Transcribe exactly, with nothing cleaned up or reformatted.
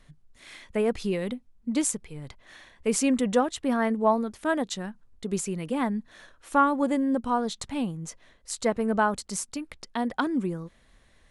They appeared, disappeared. They seemed to dodge behind walnut furniture, to be seen again, far within the polished panes, stepping about distinct and unreal.